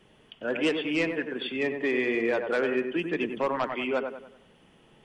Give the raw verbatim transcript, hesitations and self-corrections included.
Al día siguiente el presidente a través de Twitter informa que iban